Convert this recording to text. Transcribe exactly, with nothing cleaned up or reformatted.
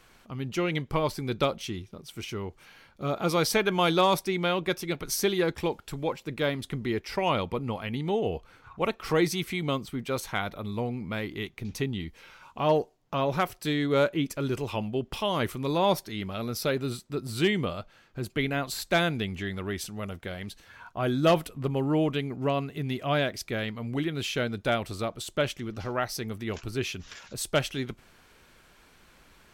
I'm enjoying him passing the duchy, that's for sure. Uh, as I said in my last email, getting up at silly o'clock to watch the games can be a trial, but not anymore. What a crazy few months we've just had, and long may it continue. I'll I'll have to uh, eat a little humble pie from the last email and say that Zuma has been outstanding during the recent run of games. I loved the marauding run in the Ajax game, and Willian has shown the doubters up, especially with the harassing of the opposition, especially the